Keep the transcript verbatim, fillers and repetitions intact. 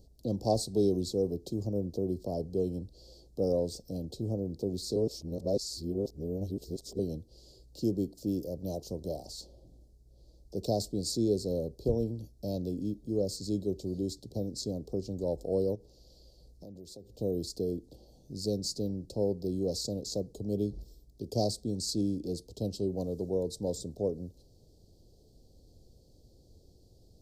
and possibly a reserve of two hundred thirty-five billion barrels and two hundred thirty-six billion cubic feet of natural gas. The Caspian Sea is appealing, and the U S is eager to reduce dependency on Persian Gulf oil. Under Secretary of State Zinston told the U S Senate subcommittee, the Caspian Sea is potentially one of the world's most important